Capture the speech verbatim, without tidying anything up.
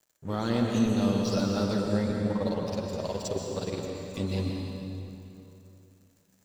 Brian Eno's Another Great World has also played in India.